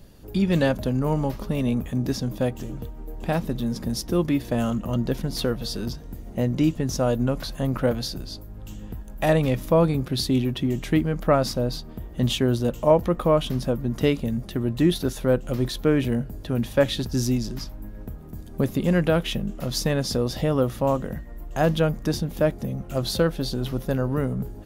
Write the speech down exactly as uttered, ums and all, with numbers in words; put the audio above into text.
Even after normal cleaning and disinfecting, pathogens can still be found on different surfaces and deep inside nooks and crevices. Adding a fogging procedure to your treatment process ensures that all precautions have been taken to reduce the threat of exposure to infectious diseases. With the introduction of SaniSil's Halo Fogger, adjunct disinfecting of surfaces within a room